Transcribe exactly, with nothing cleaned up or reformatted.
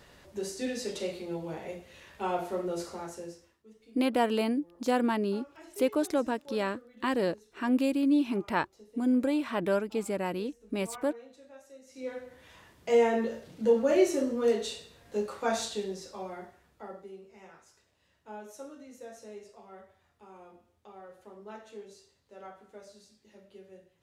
The students are taking away uh, from those classes. Netherland, Germany, Czechoslovakia आरो हांगेरीनि हेंथा मोनब्रै हादोर गेजेरारि मेचफोर। And the ways in which the questions are are being asked. Uh, some of these essays are uh, are from lectures that our professors have given